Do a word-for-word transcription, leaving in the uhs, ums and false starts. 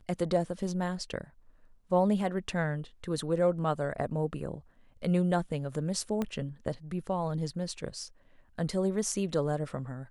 at the death of his master, Volney had returned to his widowed mother at Mobile, and knew nothing of the misfortune that had befallen his mistress, until he received a letter from her,